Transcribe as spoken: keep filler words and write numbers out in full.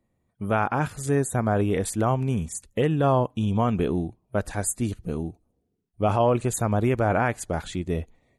و اخذ ثمره اسلام نیست الا ایمان به او و تصدیق به او، و حال که ثمره برعکس بخشیده